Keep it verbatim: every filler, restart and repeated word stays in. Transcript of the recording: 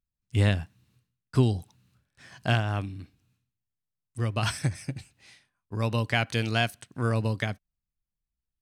Yeah. Cool. Um, robot, Robo Captain left, Robo Captain